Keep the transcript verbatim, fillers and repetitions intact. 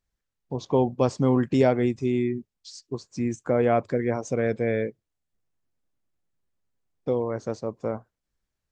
उसको बस में उल्टी आ गई थी, उस उस चीज का याद करके हंस रहे थे। तो ऐसा सब था।